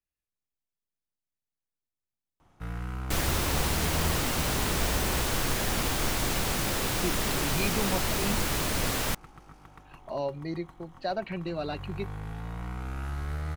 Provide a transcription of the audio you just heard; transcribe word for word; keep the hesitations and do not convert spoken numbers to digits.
ये जो मस्ती और मेरे को ज़्यादा ठंडे वाला, क्योंकि